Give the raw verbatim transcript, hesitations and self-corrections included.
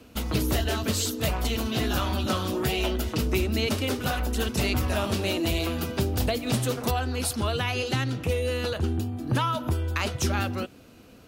Instead of respecting me long, long reign, they making blood to take down my name. They used to call me Small Island Girl. Now I travel.